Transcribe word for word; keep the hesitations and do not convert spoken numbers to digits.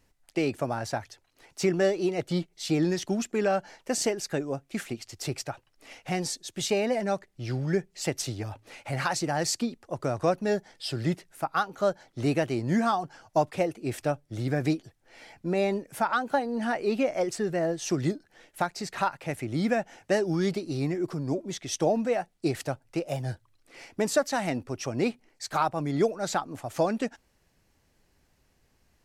Det er ikke for meget sagt. Til med en af de sjældne skuespillere, der selv skriver de fleste tekster. Hans speciale er nok julesatire. Han har sit eget skib at gøre godt med, solidt forankret, ligger det i Nyhavn, opkaldt efter Liva Weel. Men forankringen har ikke altid været solid. Faktisk har Café Liva været ude i det ene økonomiske stormvejr efter det andet. Men så tager han på turné, skraber millioner sammen fra fonde